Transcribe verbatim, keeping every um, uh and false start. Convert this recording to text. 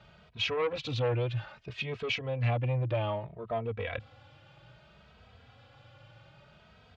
The shore was deserted. The few fishermen inhabiting the down were gone to bed.